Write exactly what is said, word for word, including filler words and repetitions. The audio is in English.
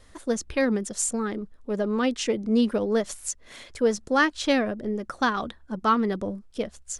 pathless pyramids of slime were the mitred negro lifts, to his black cherub in the cloud abominable gifts.